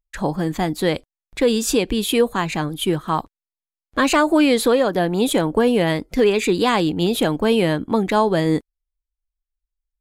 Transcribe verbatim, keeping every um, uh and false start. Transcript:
仇恨犯罪，这一切必须画上句号。玛莎呼吁所有的民选官员，特别是亚裔民选官员孟昭文